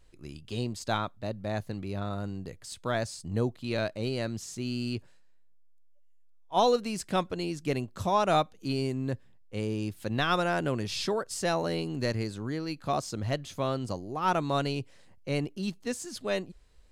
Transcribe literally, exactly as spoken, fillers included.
GameStop, Bed Bath and Beyond, Express, Nokia, A M C, all of these companies getting caught up in a phenomenon known as short selling that has really cost some hedge funds a lot of money. And E T H, this is when